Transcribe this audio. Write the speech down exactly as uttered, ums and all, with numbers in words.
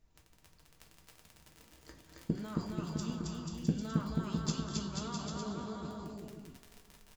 Нахуй иди, нахуй иди, нахуй.